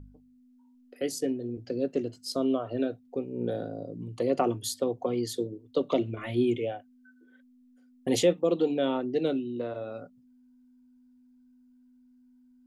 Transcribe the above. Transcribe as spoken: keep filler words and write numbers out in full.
بحيث إن المنتجات اللي تتصنّع هنا تكون آه، منتجات على مستوى كويس وطبقًا للمعايير يعني. أنا شايف برضه إن عندنا ال